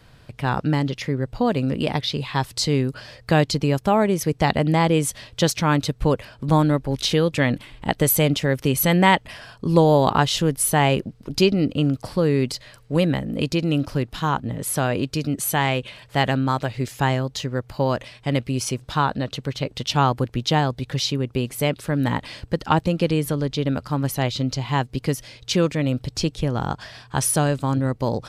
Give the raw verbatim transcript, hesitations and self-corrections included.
Uh, mandatory reporting, that you actually have to go to the authorities with that, and that is just trying to put vulnerable children at the centre of this. And that law, I should say, didn't include women. It didn't include partners. So it didn't say that a mother who failed to report an abusive partner to protect a child would be jailed, because she would be exempt from that. But I think it is a legitimate conversation to have, because children in particular are so vulnerable